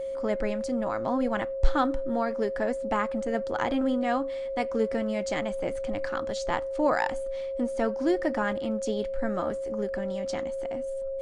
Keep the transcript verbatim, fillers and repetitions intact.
equilibrium to normal. We want to pump more glucose back into the blood, and we know that gluconeogenesis can accomplish that for us. And so glucagon indeed promotes gluconeogenesis.